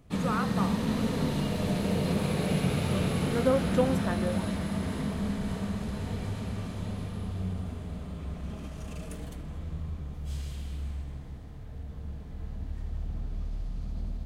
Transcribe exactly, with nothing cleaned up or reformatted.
抓宝，那都是中餐对吧？